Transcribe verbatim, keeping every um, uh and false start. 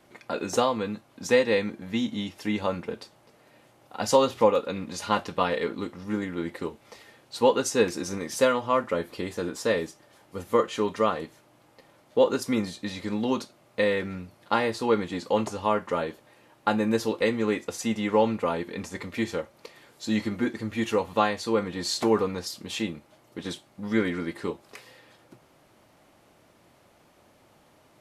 at the Zalman Z M V E three hundred. I saw this product and just had to buy it. It looked really really cool. So what this is, is an external hard drive case, as it says, with virtual drive. What this means is you can load um, I S O images onto the hard drive, and then this will emulate a C D ROM drive into the computer. So you can boot the computer off of I S O images stored on this machine, which is really really cool.